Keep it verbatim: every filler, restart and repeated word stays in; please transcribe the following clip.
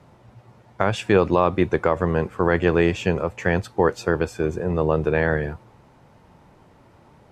Ashfield lobbied the government for regulation of transport services in the London area.